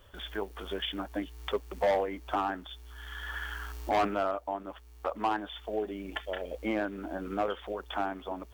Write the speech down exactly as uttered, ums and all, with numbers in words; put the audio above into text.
his field position. I think took the ball eight times on the on the minus forty uh, in, and another four times on the